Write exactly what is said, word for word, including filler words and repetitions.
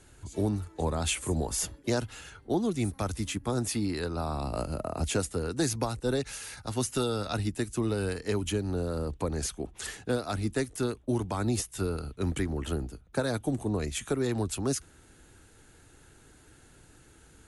Un oraș frumos. Iar unul din participanții la această dezbatere a fost arhitectul Eugen Pănescu, arhitect urbanist în primul rând, care e acum cu noi și căruia îi mulțumesc